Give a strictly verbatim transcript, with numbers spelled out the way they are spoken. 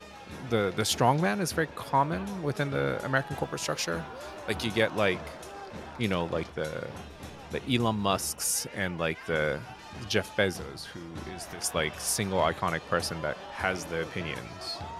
the the strongman is very common within the American corporate structure. Like you get like, you know, like the the Elon Musks and like the Jeff Bezos, who is this like single iconic person that has the opinions